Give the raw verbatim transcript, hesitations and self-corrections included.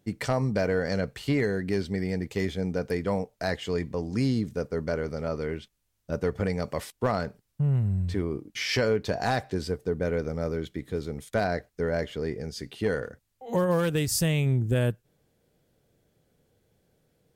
become better, and appear gives me the indication that they don't actually believe that they're better than others, that they're putting up a front hmm. to show, to act as if they're better than others, because in fact they're actually insecure. Or, or are they saying that